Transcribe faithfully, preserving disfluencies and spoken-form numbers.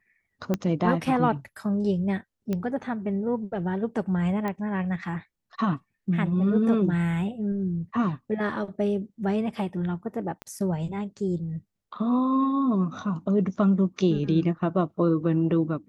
เข้าใจได้แล้วแคค่ะคุณหญิงรอทของหญิงเนี่ยหญิงก็จะทำเป็นรูปแบบว่ารูปดอกไม้น่ารักน่ารักนะคะค่ะอืหั่นเป็นรูปดอมกไม้อืมเวค่ะลาเอาไปไว้ในไข่ตุ๋นเราก็จะแบบสวยน่ากินอ๋อค่ะเออดูฟังดูเก๋อืดีนะคะมแบบเออมันดูแบบ